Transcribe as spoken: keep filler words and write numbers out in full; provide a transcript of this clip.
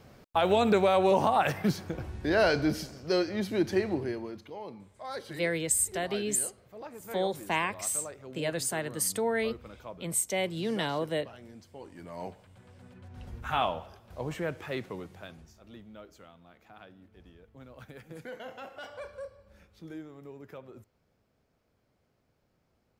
I wonder where we'll hide. Yeah, this, there used to be a table here where it's gone. Oh, actually, various studies, like full facts, like the other side of the story. Instead, you know that... Spot, you know. How? I wish we had paper with pens. I'd leave notes around like, haha, you idiot. We're not here. Just leave them in all the cupboards.